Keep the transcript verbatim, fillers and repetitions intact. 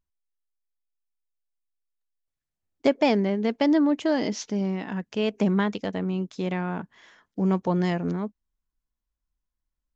Depende, depende mucho, este, a qué temática también quiera uno poner, ¿no?